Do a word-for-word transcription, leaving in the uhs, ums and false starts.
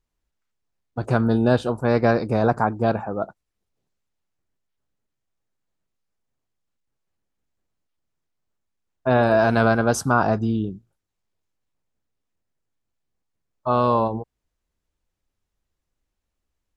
ما كملناش، اه فهي جا- جايه لك على الجرح بقى. آه انا انا بسمع قديم. اه